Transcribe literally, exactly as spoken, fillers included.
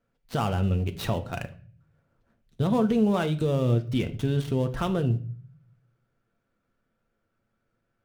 栅栏门给撬开了。然后另外一个点就是说，他们